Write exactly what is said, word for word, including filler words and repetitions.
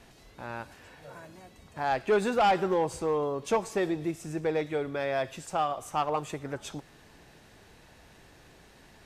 Hə. Hə, gözünüz aydın olsun. Çox sevindik sizi belə görməyə ki, sağ, sağlam şəkildə çıxmaq.